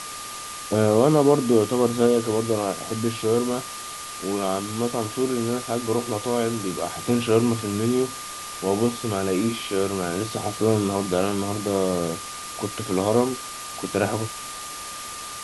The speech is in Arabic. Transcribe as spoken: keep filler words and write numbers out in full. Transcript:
أه وانا برضو يعتبر زيك برضو، انا بحب الشاورما. وعن مطعم سوري ان انا ساعات بروح مطاعم بيبقى حاطين شاورما في المنيو، وابص ما الاقيش شاورما. يعني لسه حاصلة النهارده، انا النهارده كنت في الهرم، كنت رايح